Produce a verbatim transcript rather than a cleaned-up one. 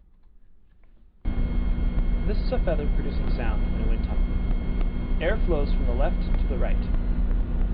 This is a feather producing sound in a wind tunnel. Air flows from the left to the right.